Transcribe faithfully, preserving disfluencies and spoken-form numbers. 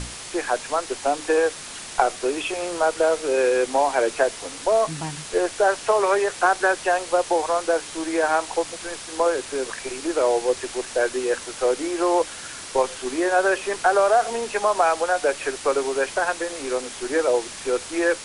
حتما به سمت افزایش این مبلغ ما حرکت کنیم. ما بله. در سالهای قبل از جنگ و بحران در سوریه هم خب میتونستیم ما خیلی روابط گسترده اقتصادی رو با سوریه نداشتیم، علیرغم این که ما معمولا در چهل سال گذشته هم بین ایران و سوریه روابط سیاسی